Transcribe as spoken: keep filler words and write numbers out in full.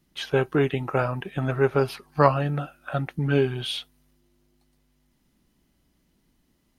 They reach their breeding ground in the rivers Rhine and Meuse.